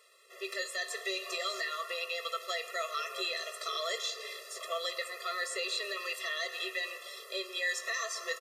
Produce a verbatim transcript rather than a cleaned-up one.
because that's a big deal now, being able to play pro hockey out of college. It's a totally different conversation than we've had even in years past with